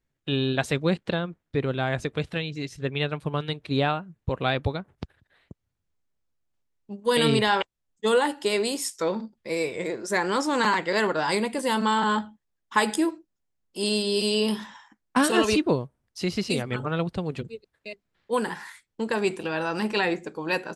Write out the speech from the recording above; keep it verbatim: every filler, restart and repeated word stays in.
La secuestran, pero la secuestran y se, se termina transformando en criada por la época. Bueno, Eh, mira, yo las que he visto, eh, o sea, no son nada que ver, ¿verdad? Hay una que se llama Haikyuu y ah, solo vi sí, po. Sí, sí, sí, a mi hermana le gusta mucho. una, un capítulo, ¿verdad? No es que la he visto completa.